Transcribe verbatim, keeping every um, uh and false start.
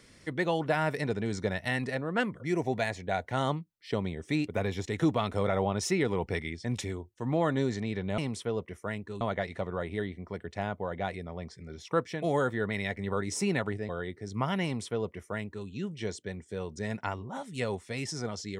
Your big old dive into the news is going to end. And remember, beautiful bastard dot com, show me your feet. But that is just a coupon code. I don't want to see your little piggies. And two, for more news you need to know, my name's Philip DeFranco. Oh, I got you covered right here. You can click or tap, or I got you in the links in the description. Or if you're a maniac and you've already seen everything, worry, because my name's Philip DeFranco. You've just been filled in. I love yo faces, and I'll see you